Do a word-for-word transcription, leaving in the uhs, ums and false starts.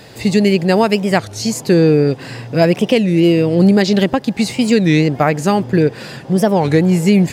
Fusionner les Gnawa avec des artistes euh, avec lesquels on n'imaginerait pas qu'ils puissent fusionner. Par exemple, nous avons organisé une